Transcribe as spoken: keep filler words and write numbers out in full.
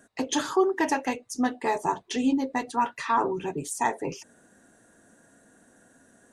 Edrychwn gydag edmygedd ar dri neu bedwar cawr ar eu sefyll.